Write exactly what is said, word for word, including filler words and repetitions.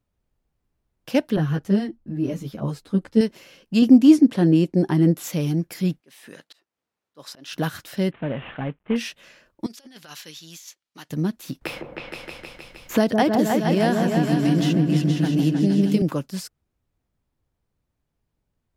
Kepler hatte, wie er sich ausdrückte, gegen diesen Planeten einen zähen Krieg geführt. Doch sein Schlachtfeld war der Schreibtisch und seine Waffe hieß Mathematik. Seit alters her hatten die Menschen diesen Planeten mit dem Gottes